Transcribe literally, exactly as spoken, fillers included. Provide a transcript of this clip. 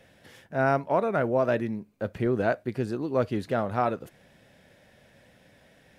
Um, I don't know why they didn't appeal that, because it looked like he was going hard at the